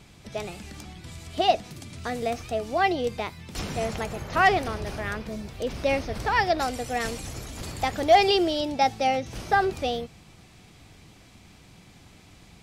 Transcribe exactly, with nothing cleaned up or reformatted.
gonna hit unless they warn you that there's like a target on the ground. And if there's a target on the ground, that could only mean that there's something